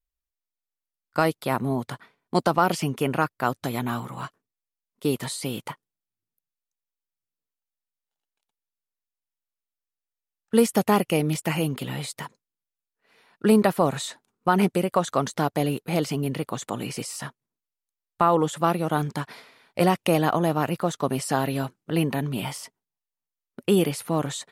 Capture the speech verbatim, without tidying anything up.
Kaikkea muuta, mutta varsinkin rakkautta ja naurua. Kiitos siitä. Lista tärkeimmistä henkilöistä. Linda Fors, vanhempi rikoskonstaapeli Helsingin rikospoliisissa. Paulus Varjoranta, eläkkeellä oleva rikoskomissaario, Lindan mies. Iris Fors,